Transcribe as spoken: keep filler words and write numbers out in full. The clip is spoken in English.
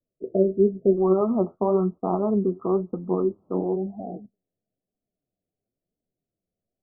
as if the world had fallen silent because the boy's soul had